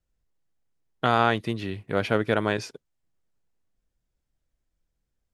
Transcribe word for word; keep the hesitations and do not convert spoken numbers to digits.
Ah, entendi. Eu achava que era mais.